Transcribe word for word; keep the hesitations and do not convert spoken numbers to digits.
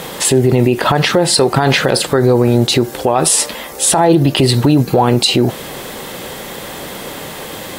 So it's gonna be contrast. So contrast, we're going into plus side because we want to